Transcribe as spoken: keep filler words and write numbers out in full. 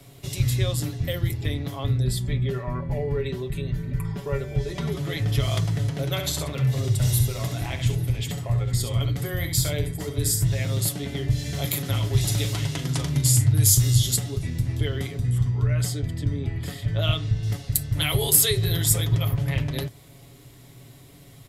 Details and everything on this figure are already looking incredible. They do a great job, uh, not just on their prototypes, but on the actual finished product. So I'm very excited for this Thanos figure. I cannot wait to get my hands on this. This is just looking very impressive to me. Um, I will say that there's like, oh man, it,